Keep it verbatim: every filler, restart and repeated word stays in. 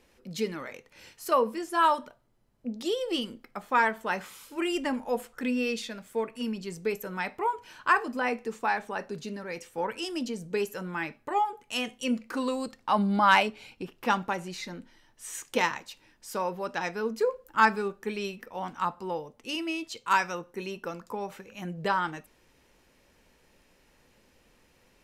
generate. So without giving a Firefly freedom of creation for images based on my prompt, I would like to Firefly to generate four images based on my prompt and include uh, my composition sketch. So what I will do, I will click on upload image, I will click on copy and done it.